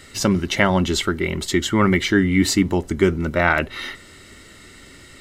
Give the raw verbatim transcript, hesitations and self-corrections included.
some of the challenges for games too, because we want to make sure you see both the good and the bad.